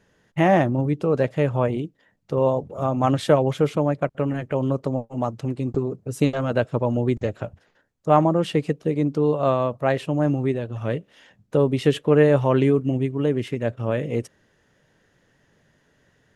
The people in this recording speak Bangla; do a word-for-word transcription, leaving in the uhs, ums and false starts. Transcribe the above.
হ্যাঁ, মুভি তো দেখাই হয়। তো আহ, মানুষের অবসর সময় কাটানোর একটা অন্যতম মাধ্যম কিন্তু সিনেমা দেখা বা মুভি দেখা। তো আমারও সেক্ষেত্রে কিন্তু আহ, প্রায় সময় মুভি দেখা হয়। তো বিশেষ করে হলিউড মুভিগুলোই বেশি দেখা হয়।